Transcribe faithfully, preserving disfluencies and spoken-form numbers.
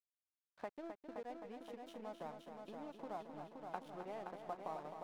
Хотелось собирать вещи в чемодан и неаккуратно, отшвыряя как попало.